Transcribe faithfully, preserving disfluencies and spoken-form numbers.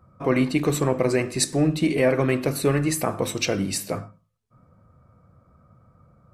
politico sono presenti spunti e argomentazione di stampo socialista.